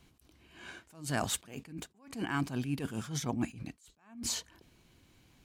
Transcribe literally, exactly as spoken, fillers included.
Vanzelfsprekend wordt een aantal liederen gezongen in het Spaans,